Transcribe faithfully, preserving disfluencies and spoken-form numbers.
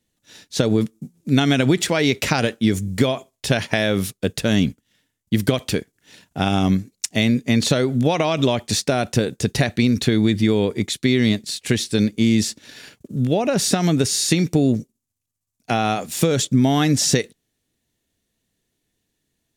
So we've, no matter which way you cut it, you've got to have a team. You've got to. Um, and and so what I'd like to start to, to tap into with your experience, Tristan, is what are some of the simple uh, first mindset